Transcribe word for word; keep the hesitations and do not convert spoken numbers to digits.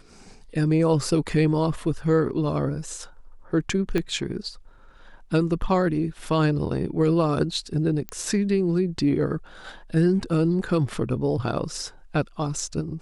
Emmy also came off with her Laris, her two pictures, and the party, finally, were lodged in an exceedingly dear and uncomfortable house at Ostend.